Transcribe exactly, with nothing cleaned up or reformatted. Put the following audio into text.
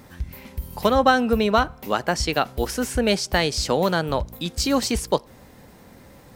この番組は私がおすすめしたい湘南の一押しスポット